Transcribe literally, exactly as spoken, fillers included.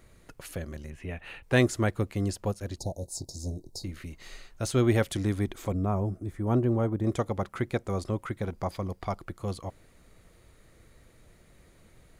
families. Yeah. Thanks, Michael Kenny, sports editor at Citizen T V. That's where we have to leave it for now. If you're wondering why we didn't talk about cricket, there was no cricket at Buffalo Park because of